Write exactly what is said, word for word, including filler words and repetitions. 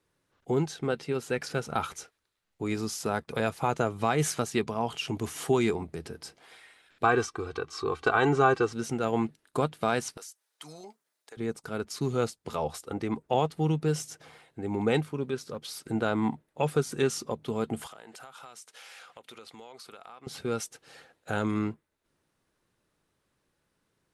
Und Matthäus sechs, Vers acht, wo Jesus sagt, euer Vater weiß, was ihr braucht, schon bevor ihr umbittet. Beides gehört dazu. Auf der einen Seite das Wissen darum, Gott weiß, was du, der du jetzt gerade zuhörst, brauchst. An dem Ort, wo du bist, in dem Moment, wo du bist, ob es in deinem Office ist, ob du heute einen freien Tag hast, ob du das morgens oder abends hörst. Ähm,